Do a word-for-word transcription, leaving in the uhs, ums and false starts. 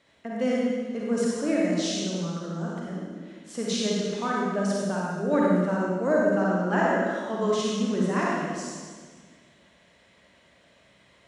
And then it was clear that she no longer loved him, since she had departed thus without warning, without a word, without a letter, although she knew his address.